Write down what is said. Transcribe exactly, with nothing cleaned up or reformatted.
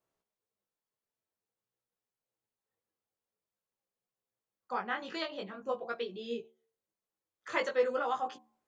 ก่อนหน้านี้ก็ยังเห็นทำตัวปกติดีใครจะไปรู้ล่ะว่าเขาคิด